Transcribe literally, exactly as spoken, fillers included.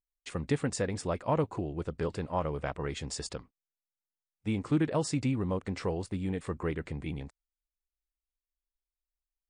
from different settings like auto cool with a built-in auto evaporation system. The included L C D remote controls the unit for greater convenience.